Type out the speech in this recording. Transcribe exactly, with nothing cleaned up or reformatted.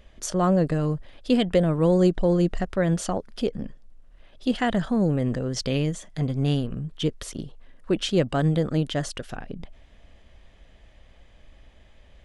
Long ago, he had been a roly-poly pepper and salt kitten. He had a home in those days and a name, Gypsy, which he abundantly justified.